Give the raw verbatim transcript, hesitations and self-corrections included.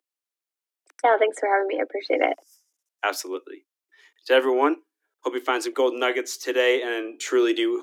Yeah, thanks for having me. I appreciate it. Absolutely. To everyone, hope you find some golden nuggets today and truly do